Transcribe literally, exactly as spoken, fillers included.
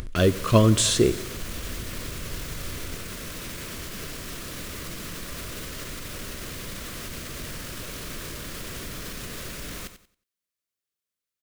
I can't say.